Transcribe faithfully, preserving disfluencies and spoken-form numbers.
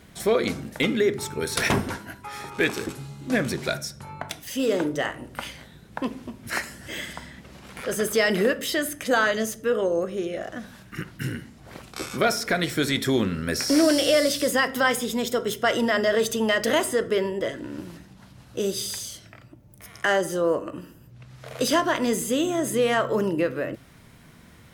Vor Ihnen, in Lebensgröße. Bitte, nehmen Sie Platz. Vielen Dank. Das ist ja ein hübsches, kleines Büro hier. Was kann ich für Sie tun, Miss... Nun, ehrlich gesagt, weiß ich nicht, ob ich bei Ihnen an der richtigen Adresse bin, denn ich... Also... Ich habe eine sehr, sehr ungewöhnliche...